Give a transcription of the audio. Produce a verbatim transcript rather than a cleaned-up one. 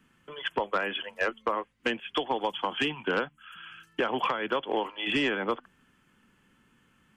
bestemmingsplanwijziging hebt waar mensen toch wel wat van vinden, ja, hoe ga je dat organiseren? En dat